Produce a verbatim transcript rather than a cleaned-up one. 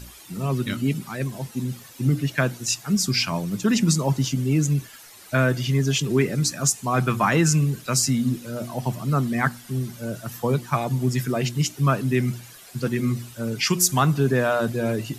Also die ja. geben einem auch die, die Möglichkeit, sich anzuschauen. Natürlich müssen auch die Chinesen, äh, die chinesischen O E Ms erstmal beweisen, dass sie äh, auch auf anderen Märkten äh, Erfolg haben, wo sie vielleicht nicht immer in dem unter dem äh, Schutzmantel der, der